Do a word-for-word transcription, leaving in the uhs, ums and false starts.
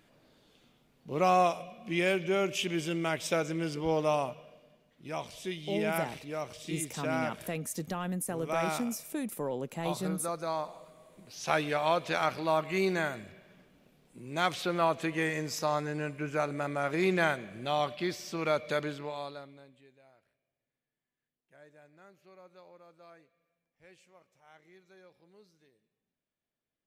Bura bir yer deyil ki, bizim məqsədimiz bu ola. Yaxşı yeyək, yaxşı is coming up thanks to Diamond Celebrations, food for all occasions. Axırda da səyyat-ı əxlaqi ilə, nəfs-i natiqi insanının düzəlməməyi ilə, naqis surətdə biz bu aləmdən gedək. Gəydəndən sonra da orada heç vaxt təğyir də yoxumuzdur.